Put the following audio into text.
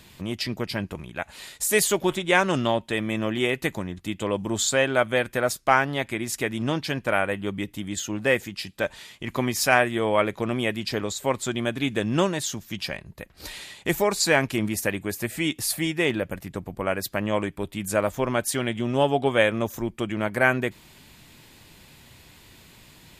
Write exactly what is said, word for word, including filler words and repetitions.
e cinquecentomila. Stesso quotidiano, note meno liete, con il titolo Bruxelles avverte la Spagna che rischia di non centrare gli obiettivi sul deficit. Il commissario all'economia dice lo sforzo di Madrid non è sufficiente. E forse anche in vista di queste fi- sfide il Partito Popolare Spagnolo ipotizza la formazione di un nuovo governo frutto di una grande